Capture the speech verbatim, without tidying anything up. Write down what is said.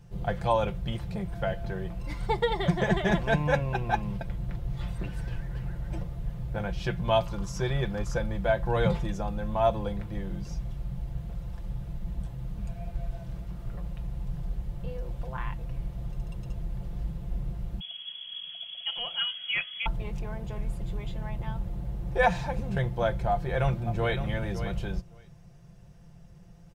I'd call it a beefcake factory. mm. Then I ship them off to the city and they send me back royalties on their modeling dues. Ew, black. If you were in Jody's situation right now? Yeah, I can drink black coffee. I don't enjoy it nearly as much as